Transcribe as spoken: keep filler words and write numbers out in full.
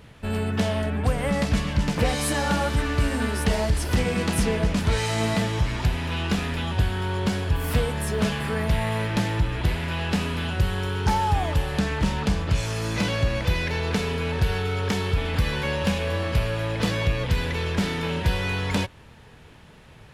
And when that's all the news that's fit to print, fit to print. Oh!